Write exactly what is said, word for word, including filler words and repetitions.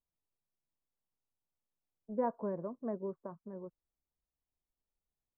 De acuerdo, me gusta, me gusta.